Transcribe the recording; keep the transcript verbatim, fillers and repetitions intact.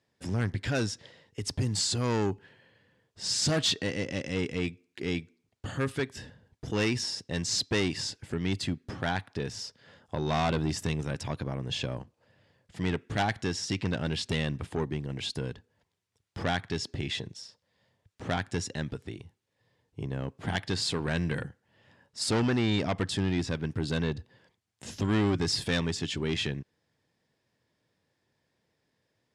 learned, because it's been so such a a a, a perfect place and space for me to practice a lot of these things that I talk about on the show. For me to practice seeking to understand before being understood. Practice patience. Practice empathy. You know, practice surrender. So many opportunities have been presented through this family situation.